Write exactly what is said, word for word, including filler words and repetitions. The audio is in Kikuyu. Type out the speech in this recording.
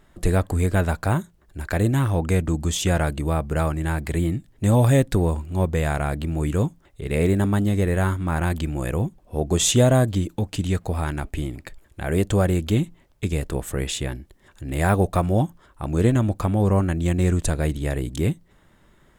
Tigakuhĩ gathaka na karĩ na honge ndungu cia rangi wa brown na green nĩhohetwo ng'ombe ya rangi mũirũ ĩrĩa ĩrĩ na manyegerera ma rangi mwerũ, hongo cia rangi ũkirie kũhana pink, na rĩtwa rĩngĩ igetwo Fresian. Nĩ ya gũkamwo amu ĩrĩ na mũkamo ũronania nĩ ĩrutaga iria rĩingĩ.